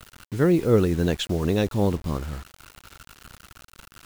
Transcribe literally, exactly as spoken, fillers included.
Very early the next morning I called upon her.